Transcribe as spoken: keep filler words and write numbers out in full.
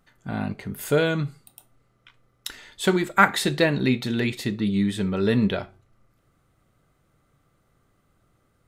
and confirm. So we've accidentally deleted the user Melinda.